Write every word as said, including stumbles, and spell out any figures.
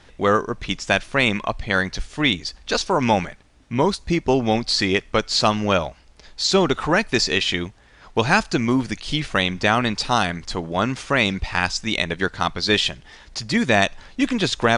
where it repeats that frame appearing to freeze, just for a moment. Most people won't see it, but some will. So to correct this issue, we'll have to move the keyframe down in time to one frame past the end of your composition. To do that, you can just grab